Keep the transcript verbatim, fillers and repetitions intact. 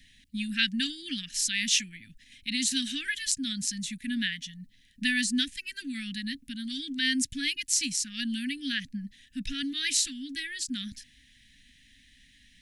You have no loss, I assure you. It is the horridest nonsense you can imagine. There is nothing in the world in it but an old man's playing at seesaw and learning Latin. Upon my soul, there is not.